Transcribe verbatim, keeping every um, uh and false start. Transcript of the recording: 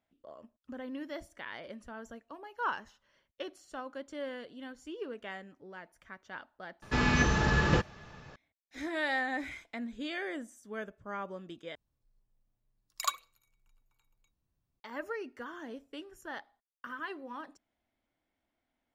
But I knew this guy, and so I was like, oh my gosh, it's so good to, you know, see you again. Let's catch up. Let's. And here is where the problem begins. Every guy thinks that I want